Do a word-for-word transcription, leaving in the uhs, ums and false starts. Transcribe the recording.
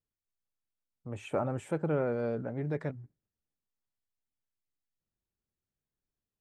مش انا مش فاكر. آه، الامير ده كان.